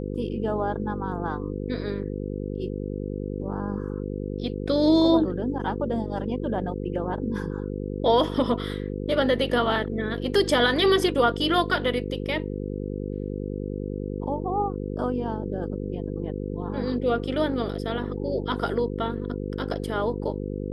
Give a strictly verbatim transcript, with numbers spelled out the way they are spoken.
Tiga Warna Malang. Mm-mm. It, wah. Itu. Aku baru dengar. Aku dengarnya itu Danau Tiga Warna. Oh, ini Pantai Tiga Warna. Itu jalannya masih dua kilo Kak dari tiket. Oh, oh ya, udah aku lihat, aku lihat. Wah. Mm, dua kiloan kalau nggak salah. Aku agak lupa, Ag- agak jauh kok.